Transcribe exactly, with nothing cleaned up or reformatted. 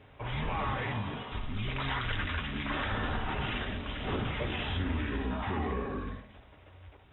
Serial killer.